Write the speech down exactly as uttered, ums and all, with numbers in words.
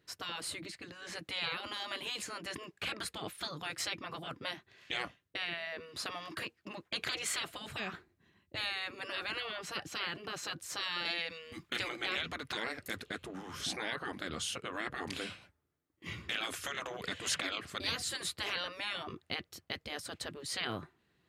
større psykiske lidelser. Det er jo noget, man hele tiden... Det er sådan en kæmpe stor, fed rygsæk, man går rundt med. Ja. Øh, som man må, må ikke rigtig ser forfra. Øh, men når jeg vender mig, så, så er den der. Så, så, øh, men det men, men hjælper det dig, at, at du snakker om det, eller rapper om det? Eller føler du, at du skal? Fordi... Jeg synes, det handler mere om, at, at det er så tabuiseret.